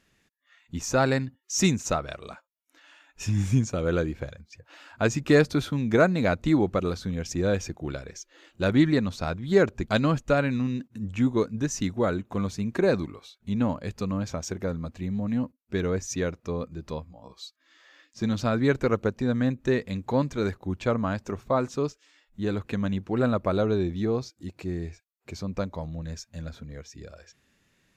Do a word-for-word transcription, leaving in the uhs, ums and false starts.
Y salen sin saberla. Sin, sin saber la diferencia. Así que esto es un gran negativo para las universidades seculares. La Biblia nos advierte a no estar en un yugo desigual con los incrédulos. Y no, esto no es acerca del matrimonio, pero es cierto de todos modos. Se nos advierte repetidamente en contra de escuchar maestros falsos y a los que manipulan la palabra de Dios y que, que son tan comunes en las universidades.